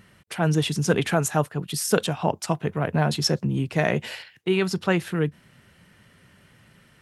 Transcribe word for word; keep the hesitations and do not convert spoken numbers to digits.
trans issues and certainly trans healthcare, which is such a hot topic right now, as you said, in the U K, being able to play through a